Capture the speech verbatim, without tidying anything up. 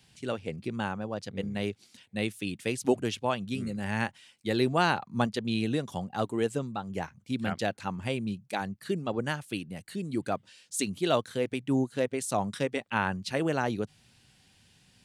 ที่เราเห็นขึ้นมาไม่ว่าจะเป็นในในฟีด Facebook โดยเฉพาะอย่างยิ่งเนี่ยนะฮะอย่าลืมว่ามันจะมีเรื่องของอัลกอริทึมบางอย่างที่มันจะทำให้มีการขึ้นมาบนหน้าฟีดเนี่ยขึ้นอยู่กับสิ่งที่เราเคยไปดูเคยไปส่องเคยไปอ่านใช้เวลาอยู่